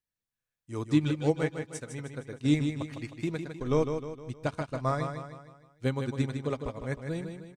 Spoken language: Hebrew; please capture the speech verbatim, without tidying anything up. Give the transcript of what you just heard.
יורדים לעומק, מצלמים את הדגים, מקליטים את הקולות מתחת למים, ומודדים את כל הפרמטרים,